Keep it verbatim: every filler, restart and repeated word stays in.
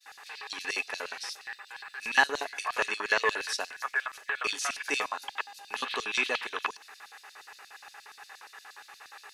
y décadas. Nada está librado al azar. El sistema no tolera que lo cueste.